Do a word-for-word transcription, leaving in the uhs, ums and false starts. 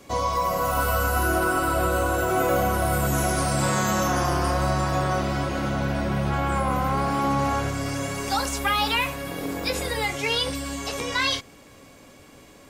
Ghost Rider, this isn't a dream, it's a night.